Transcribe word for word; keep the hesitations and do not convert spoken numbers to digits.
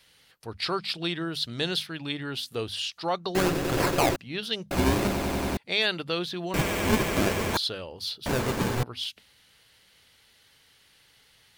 for church leaders, ministry leaders, those struggling, using, and those who want to themselves so that they never